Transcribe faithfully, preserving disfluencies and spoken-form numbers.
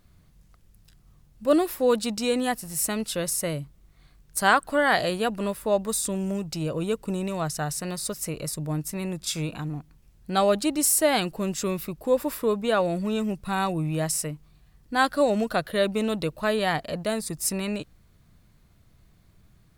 Bonofoɔ gyidie ne atete-sɛm kyerɛ sɛ taa koro a ɛyɛ bonofoɔ bosom mu deɛ ɔyɛ kunini wɔ asase no so te asubɔnten no tiri ano. Na wɔgye di sɛ nkontromfikuo foforɔ bi a wɔn ho yɛ hu paa wɔ wiase, na aka wɔn mu kakra bi no de kwaeɛ a ɛda nsutene ne